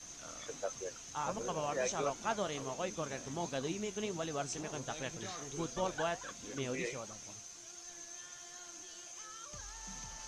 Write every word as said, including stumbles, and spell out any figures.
Ama kabavarda شلاقه داریم آقای کارگر که ما گدایی میکنیم ولی ورزش میکنیم تفریح کنیم. فوتبال باید معیاری شود.